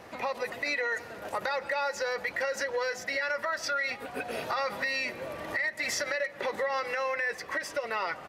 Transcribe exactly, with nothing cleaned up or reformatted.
public theater about Gaza because it was the anniversary of the anti-Semitic pogrom known as Kristallnacht.